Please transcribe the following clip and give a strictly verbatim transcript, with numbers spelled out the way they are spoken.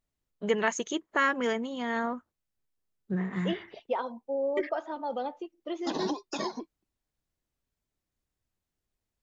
Generasi kita, milenial. Nah. Ih, ya ampun, kok sama banget sih? Terus terus terus?